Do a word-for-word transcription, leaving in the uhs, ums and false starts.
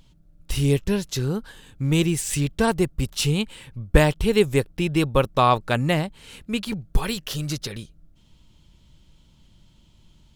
Theatre च मेरी सीटा दे पिच्छें बैठे दे व्यक्ति दे बर्ताव कन्नै मिगी बड़ी खिंझ चढ़ी।